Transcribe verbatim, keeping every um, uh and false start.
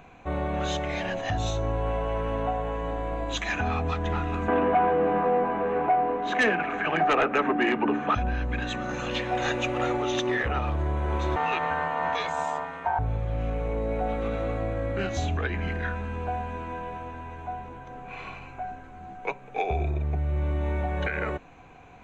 I'm scared of this. Scared of how much I love you. Scared of the feeling that I'd never be able to find happiness without you. That's what I was scared of. This. This right here.